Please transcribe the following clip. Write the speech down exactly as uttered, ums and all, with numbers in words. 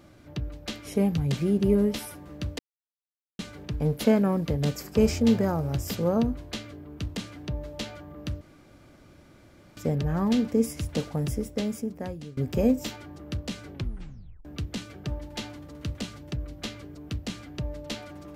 share my videos, and turn on the notification bell as well. So now this is the consistency that you will get.